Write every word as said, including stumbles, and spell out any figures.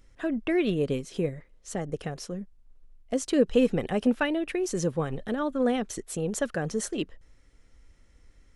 "How dirty it is here," sighed the councillor. "As to a pavement, I can find no traces of one, and all the lamps, it seems, have gone to sleep."